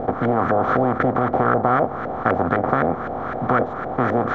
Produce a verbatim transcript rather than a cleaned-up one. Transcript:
It's universally people care about as a big thing, but is it